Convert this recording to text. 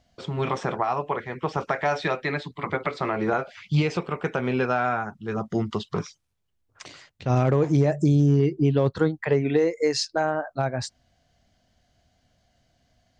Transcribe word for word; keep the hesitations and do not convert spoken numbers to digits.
es muy reservado, por ejemplo. O sea, hasta cada ciudad tiene su propia personalidad y eso creo que también le da, le da puntos, pues. Claro, y, y, y lo otro increíble es la, la